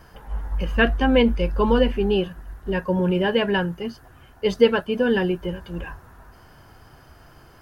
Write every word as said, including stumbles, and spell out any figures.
Exactamente cómo definir la comunidad de hablantes es debatido en la literatura.